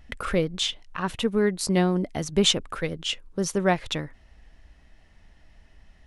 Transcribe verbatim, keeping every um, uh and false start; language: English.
Cridge, afterwards known as Bishop Cridge, was the rector.